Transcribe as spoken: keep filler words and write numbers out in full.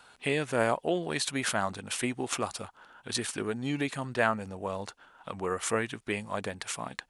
Here they are always to be found in a feeble flutter, as if they were newly come down in the world and were afraid of being identified.